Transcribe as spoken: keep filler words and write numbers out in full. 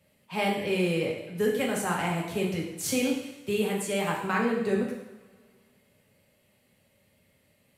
Han øh, vedkender sig, at han kendte til det, han siger, jeg har haft manglende dømme